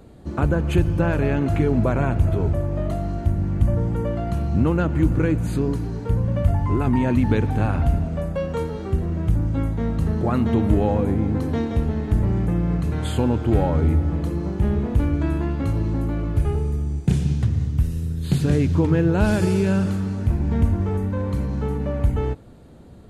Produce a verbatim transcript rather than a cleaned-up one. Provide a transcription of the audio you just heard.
ad accettare anche un baratto. Non ha più prezzo la mia libertà. Quanto vuoi, sono tuoi. Sei come l'aria